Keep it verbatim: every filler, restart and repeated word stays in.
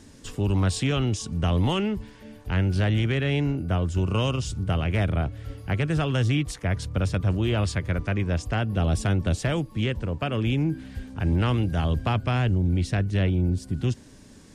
formacions del món ens alliberin dels horrors de la guerra. Aquest és el desig que ha expressat avui el secretari d'Estat de la Santa Seu, Pietro Parolin, en nom del Papa, en un missatge institucional